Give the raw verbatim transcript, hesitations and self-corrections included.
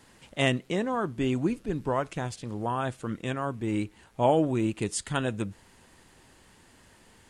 And N R B, we've been broadcasting live from N R B all week. It's kind of the